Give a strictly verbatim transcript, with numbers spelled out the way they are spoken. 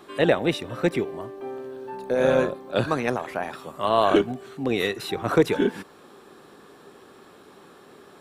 哎，两位喜欢喝酒吗？呃，孟岩老师爱喝啊，孟爷喜欢喝酒。